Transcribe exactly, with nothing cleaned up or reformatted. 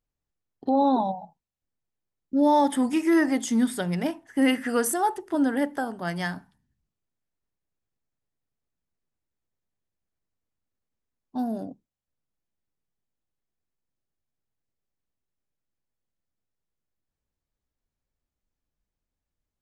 와, 와, 조기 교육의 중요성이네? 근데 그걸 스마트폰으로 했다는 거 아니야? 어,